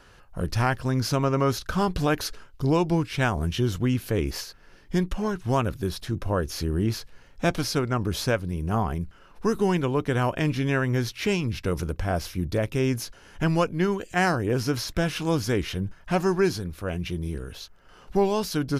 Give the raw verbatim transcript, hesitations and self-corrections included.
are tackling some of the most complex global challenges we face. In part one of this two-part series, episode number seventy-nine, we're going to look at how engineering has changed over the past few decades and what new areas of specialization have arisen for engineers. We'll also discuss